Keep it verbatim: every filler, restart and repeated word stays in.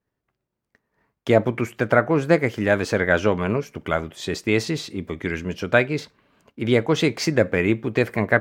Και από τους τετρακόσιες δέκα χιλιάδες εργαζόμενους του κλάδου της εστίασης, είπε ο κ. Μητσοτάκης, οι διακόσιοι εξήντα περίπου τέθηκαν